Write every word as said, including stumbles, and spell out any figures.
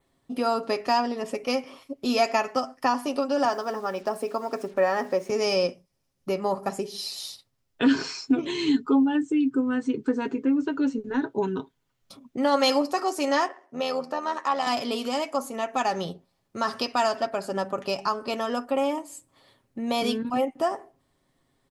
yo impecable, no sé qué, y acá to- cada cinco minutos lavándome las manitos así como que si fuera una especie de, de mosca, así. Shh. ¿Cómo así? ¿Cómo así? Pues a ti te gusta cocinar o no. No, me gusta cocinar, me gusta más a la, la idea de cocinar para mí, más que para otra persona, porque aunque no lo creas, me di Mm, cuenta